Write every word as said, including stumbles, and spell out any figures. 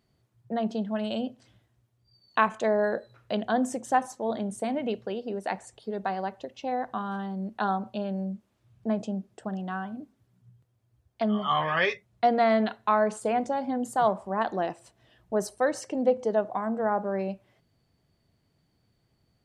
nineteen twenty-eight. After an unsuccessful insanity plea, he was executed by electric chair on um, in nineteen twenty-nine. And all right. And then our Santa himself, Ratliff, was first convicted of armed robbery